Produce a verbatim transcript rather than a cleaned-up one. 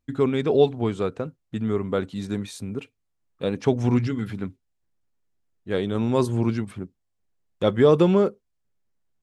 büyük örneği de Oldboy zaten. Bilmiyorum, belki izlemişsindir. Yani çok vurucu bir film. Ya inanılmaz vurucu bir film. Ya bir adamı